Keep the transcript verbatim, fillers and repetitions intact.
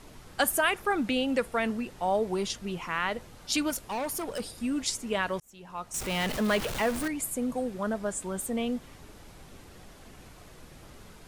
Aside from being the friend we all wish we had, she was also a huge Seattle Seahawks fan, and like every single one of us listening,